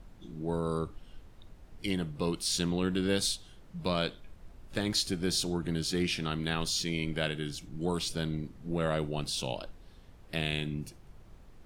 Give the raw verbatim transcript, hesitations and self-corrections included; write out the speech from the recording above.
were in a boat similar to this, but thanks to this organization, I'm now seeing that it is worse than where I once saw it. And